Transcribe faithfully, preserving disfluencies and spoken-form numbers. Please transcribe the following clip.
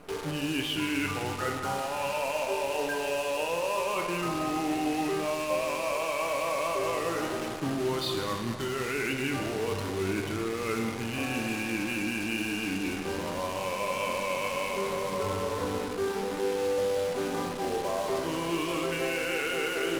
你是否感到我的无奈？多想对你我最真的爱。我把思念